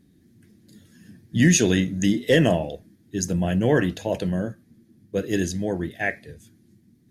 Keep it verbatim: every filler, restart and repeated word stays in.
Usually the enol is the minority tautomer, but it is more reactive.